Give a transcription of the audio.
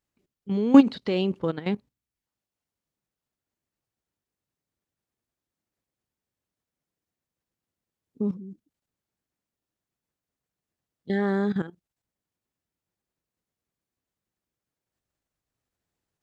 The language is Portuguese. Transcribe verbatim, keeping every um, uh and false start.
Muito tempo, né. Uhum. Aham.